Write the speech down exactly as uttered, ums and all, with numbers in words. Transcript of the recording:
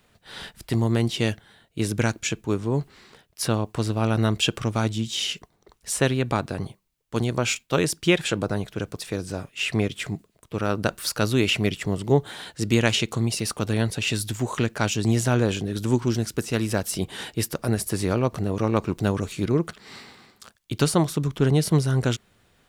W tym momencie jest brak przepływu, co pozwala nam przeprowadzić serię badań, ponieważ to jest pierwsze badanie, które potwierdza śmierć, która wskazuje śmierć mózgu. Zbiera się komisja składająca się z dwóch lekarzy niezależnych, z dwóch różnych specjalizacji. Jest to anestezjolog, neurolog lub neurochirurg. I to są osoby, które nie są zaangażowane